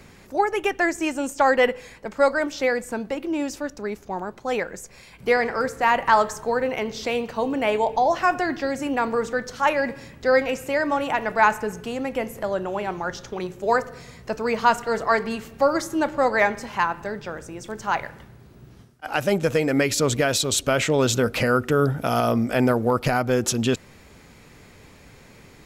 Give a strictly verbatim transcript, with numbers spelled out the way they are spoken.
Before they get their season started, the program shared some big news for three former players. Darren Erstad, Alex Gordon, and Shane Comine will all have their jersey numbers retired during a ceremony at Nebraska's game against Illinois on March twenty-fourth. The three Huskers are the first in the program to have their jerseys retired. I think the thing that makes those guys so special is their character um, and their work habits and just